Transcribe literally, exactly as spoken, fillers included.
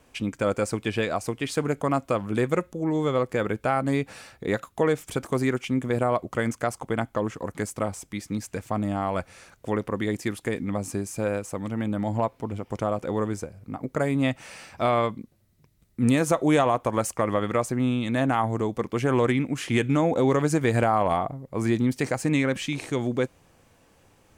této soutěže a soutěž se bude konat v Liverpoolu ve Velké Británii. Jakkoliv předchozí ročník vyhrála ukrajinská skupina Kaluš Orchestra s písní Stefania, ale kvůli probíhající ruské invazi se samozřejmě nemohla pořádat Eurovize na Ukrajině. Mě zaujala tahle skladba, vybral jsem ji ne náhodou, protože Loreen už jednou Eurovizi vyhrála s jedním z těch asi nejlepších vůbec